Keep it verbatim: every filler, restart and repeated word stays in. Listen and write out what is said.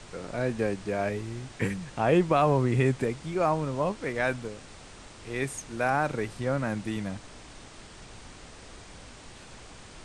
Ay, ay, ay. Ahí vamos, mi gente. Aquí vamos, nos vamos pegando. Es la región andina.